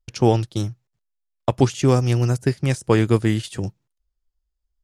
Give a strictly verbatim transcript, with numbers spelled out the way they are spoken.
członki. Opuściła mię natychmiast po jego wyjściu.